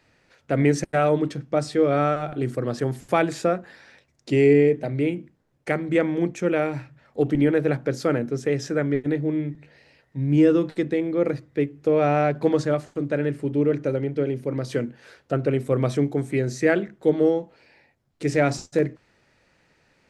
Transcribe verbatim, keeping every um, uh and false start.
También se ha dado mucho espacio a la información falsa, que también cambia mucho las opiniones de las personas. Entonces ese también es un miedo que tengo respecto a cómo se va a afrontar en el futuro el tratamiento de la información, tanto la información confidencial como qué se va a hacer